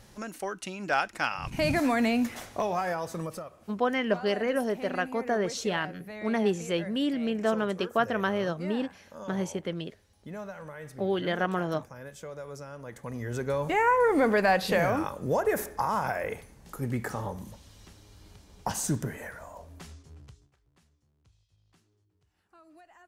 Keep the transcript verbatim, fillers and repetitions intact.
fourteen dot com. Hey, good morning. Oh, hi, Allison. What's up? Componen los guerreros de terracota de Xi'an. Unas dieciséis mil, mil doscientos noventa y cuatro, más de dos mil, más de siete mil. Uy, le erramos los dos. Yeah, I remember that show. Yeah. What if I could become a superhero?